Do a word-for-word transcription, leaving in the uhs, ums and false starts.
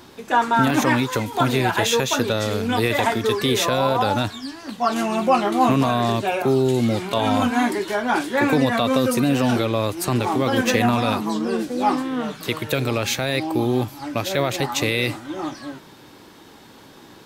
nhớ trong ý trong phong chơi chơi sát sẽ là bây giờ cứ chơi tí sơ rồi nè nó là cô một tò cô một tò tao chỉ nên dùng cái là xong được cô bà cô chế nó là thì cô chọn cái là sai cô là sai và sai chế